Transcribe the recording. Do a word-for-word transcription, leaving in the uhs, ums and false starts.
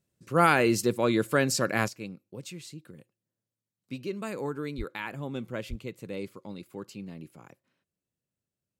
surprised if all your friends start asking, what's your secret? Begin by ordering your at-home impression kit today for only fourteen ninety-five dollars.